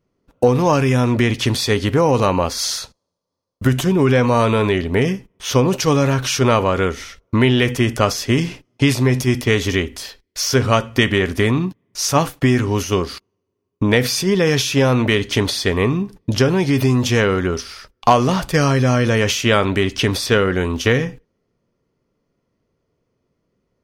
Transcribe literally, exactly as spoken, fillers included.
onu arayan bir kimse gibi olamaz. Bütün ulemanın ilmi sonuç olarak şuna varır: milleti tasih, hizmeti tecrit, sıhhatli bir din, saf bir huzur. Nefsiyle yaşayan bir kimsenin canı gidince ölür. Allah Teala ile yaşayan bir kimse ölünce